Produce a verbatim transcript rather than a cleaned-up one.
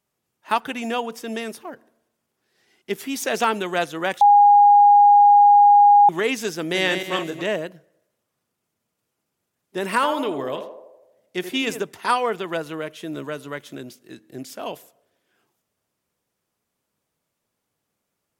How could he know what's in man's heart? If he says, I'm the resurrection, he raises a man from the dead, then how in the world, if he is the power of the resurrection, the resurrection himself,